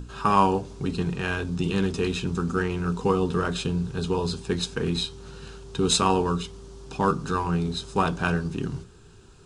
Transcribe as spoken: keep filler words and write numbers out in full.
how we can add the annotation for grain or coil direction as well as a fixed face to a SOLIDWORKS part drawings flat pattern view.